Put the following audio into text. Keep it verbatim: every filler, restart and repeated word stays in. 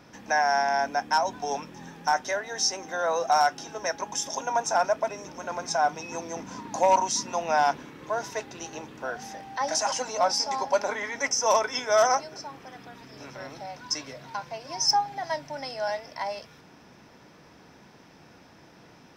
na, na album, uh, Carrier Sing Girl, uh, Kilometro. Gusto ko naman sana, parinig mo naman sa amin yung, yung chorus nung uh, Perfectly Imperfect. Ay, kasi actually, honestly, hindi ko pa naririnig. Sorry, ha? Yung song po na Perfectly mm-hmm. Imperfect. Sige. Okay, yung song naman po na yun ay